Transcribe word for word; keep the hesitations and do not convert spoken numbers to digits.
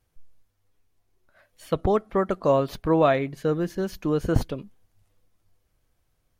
Support protocols provide services to a system.